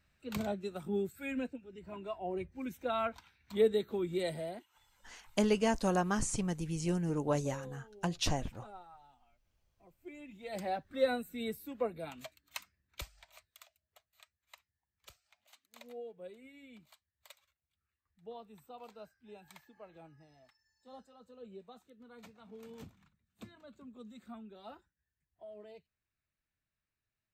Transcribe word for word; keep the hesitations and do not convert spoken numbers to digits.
रख देता हूँ। फिर मैं तुमको दिखाऊंगा और एक पुलिस कार। ये देखो, ये है। È legato alla massima divisione uruguayana, al Cerro. और फिर ये है प्लेयंसी सुपर गन। वो भाई बहुत ही जबरदस्त प्लेयंसी सुपर गन है। चलो चलो चलो, ये बास्केट में रख देता हूँ। फिर मैं तुमको दिखाऊंगा और एक